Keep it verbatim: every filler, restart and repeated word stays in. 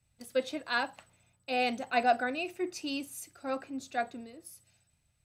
to switch it up. And I got Garnier Fructis Curl Construct Mousse.